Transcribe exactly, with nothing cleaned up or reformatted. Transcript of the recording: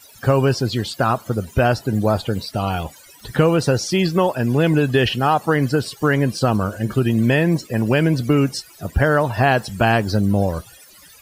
Tecovas is your stop for the best in Western style. Tecovas has seasonal and limited edition offerings this spring and summer, including men's and women's boots, apparel, hats, bags, and more.